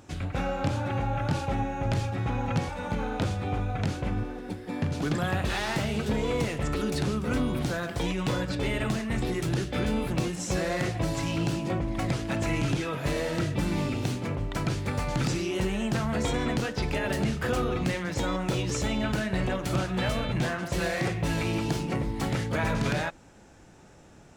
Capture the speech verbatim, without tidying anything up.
With my eyelids glued to a roof, I feel much better when there's little to prove. And with certainty, I take your head me. You see, it ain't always sunny, but you got a new coat. And every song you sing, I'm learning note for note. And I'm certainly right where I